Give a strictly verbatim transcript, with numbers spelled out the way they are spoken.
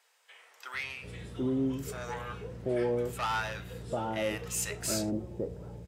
three, three four, four, five, five, and six. And six.